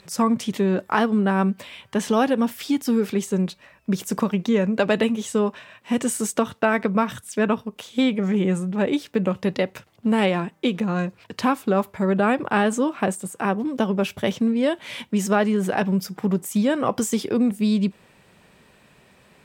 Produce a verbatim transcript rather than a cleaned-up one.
Songtitel, Albumnamen, dass Leute immer viel zu höflich sind, mich zu korrigieren. Dabei denke ich so, hättest du es doch da gemacht, es wäre doch okay gewesen, weil ich bin doch der Depp. Naja, egal. Tough Love Paradigm, also heißt das Album, darüber sprechen wir, wie es war, dieses Album zu produzieren, ob es sich irgendwie die